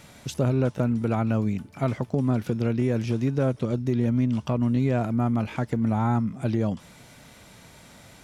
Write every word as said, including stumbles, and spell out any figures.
مستهلة بالعناوين. الحكومة الفيدرالية الجديدة تؤدي اليمين القانونية أمام الحاكم العام اليوم.